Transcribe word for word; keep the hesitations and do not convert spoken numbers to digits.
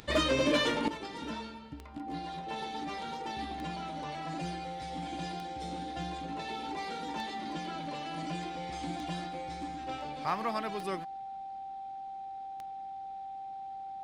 همراهان بزرگ